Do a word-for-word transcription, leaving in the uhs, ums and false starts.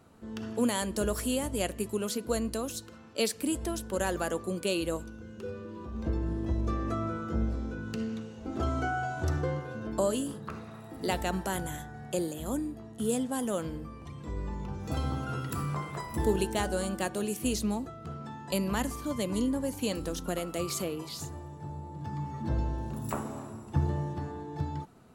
Una antología de artículos y cuentos escritos por Álvaro Cunqueiro. Hoy, la campana, el león y el balón. Publicado en Catolicismo en marzo de mil novecientos cuarenta y seis.